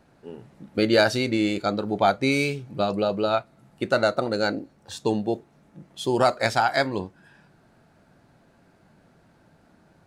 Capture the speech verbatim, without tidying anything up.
mediasi di kantor bupati, bla bla bla. Kita datang dengan setumpuk surat S H M loh.